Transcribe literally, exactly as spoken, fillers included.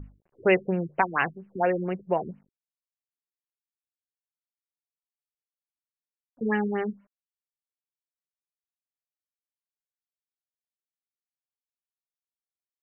Foi assim, passa, sabe, muito bom. Uhum.